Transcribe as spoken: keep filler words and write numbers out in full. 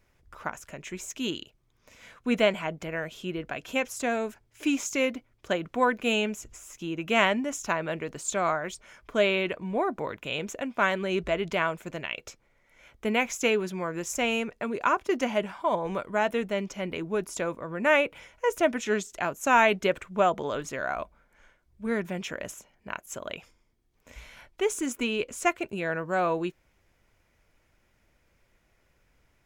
cross-country ski. We then had dinner heated by camp stove, feasted, played board games, skied again, this time under the stars, played more board games, and finally bedded down for the night. The next day was more of the same, and we opted to head home rather than tend a wood stove overnight, as temperatures outside dipped well below zero. We're adventurous, not silly. This is the second year in a row we